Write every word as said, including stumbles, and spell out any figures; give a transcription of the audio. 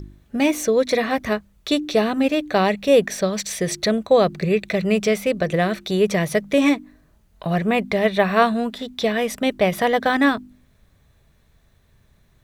मैं सोच रहा था कि क्या मेरे कार के एग्जॉस्ट सिस्टम को अपग्रेड करने जैसे बदलाव किए जा सकते हैं, और मैं डर रहा हूँ कि क्या इसमें पैसा लगाना।